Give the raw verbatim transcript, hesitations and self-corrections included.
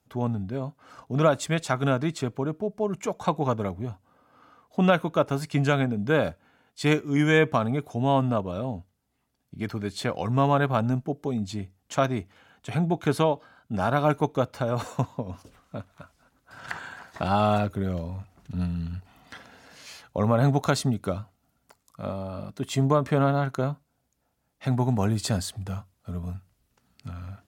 두었는데요. 오늘 아침에 작은 아들이 제 볼에 뽀뽀를 쪽 하고 가더라고요. 혼날 것 같아서 긴장했는데 제 의외의 반응에 고마웠나 봐요. 이게 도대체 얼마 만에 받는 뽀뽀인지 차디 저 행복해서 날아갈 것 같아요. 아 그래요. 음, 얼마나 행복하십니까? 아, 또 진부한 표현 하나 할까요? 행복은 멀리 있지 않습니다, 여러분. 아,